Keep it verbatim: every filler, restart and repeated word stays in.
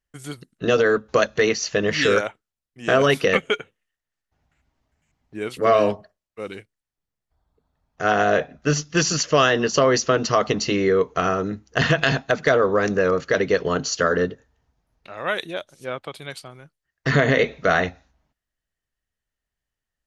The, Another butt base finisher. yeah, I yeah, like it. yeah. It's pretty Well, funny. uh, this this is fun. It's always fun talking to you. Um, I've got to run though. I've got to get lunch started. All right, yeah, yeah. I'll talk to you next time then. All right, bye.